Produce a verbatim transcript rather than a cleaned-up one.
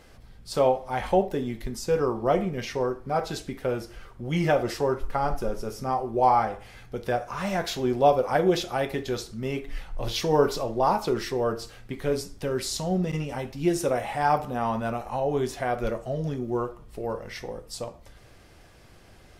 So I hope that you consider writing a short, not just because we have a short contest, that's not why, but that I actually love it. I wish I could just make a shorts, a lots of shorts, because there's so many ideas that I have now and that I always have that only work for a short. So